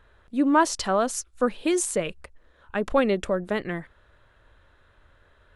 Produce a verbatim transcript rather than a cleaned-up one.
You must tell us, for his sake. I pointed toward Ventnor.